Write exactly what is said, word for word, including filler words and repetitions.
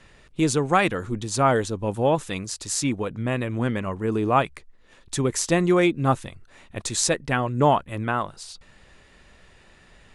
He is a writer who desires above all things to see what men and women are really like, to extenuate nothing, and to set down naught in malice.